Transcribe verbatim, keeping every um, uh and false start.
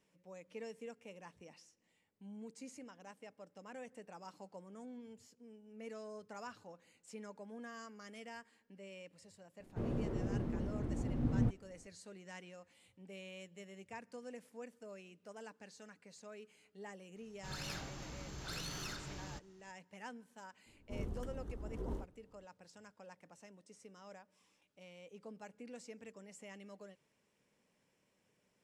Pues quiero deciros que gracias. Muchísimas gracias por tomaros este trabajo como no un mero trabajo, sino como una manera de, pues eso, de hacer familia, de dar calor, de ser empático, de ser solidario, de, de dedicar todo el esfuerzo y todas las personas que sois, la alegría, la, la esperanza, eh, todo lo que podéis compartir con las personas con las que pasáis muchísimas horas eh, y compartirlo siempre con ese ánimo, con el